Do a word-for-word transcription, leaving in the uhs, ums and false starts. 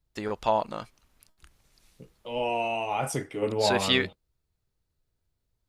to your partner. Oh, that's a good one. So if you